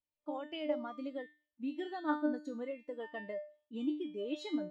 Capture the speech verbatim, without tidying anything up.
കോട്ടയുടെ മതിലുകൾ വികൃതമാക്കുന്ന ചുമരെഴുത്തുകൾ കണ്ട് എനിക്ക് ദേഷ്യം വന്നു.